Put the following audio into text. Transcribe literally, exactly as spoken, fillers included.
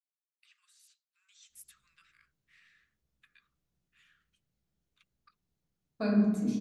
Ich muss nichts tun dafür. Voll witzig.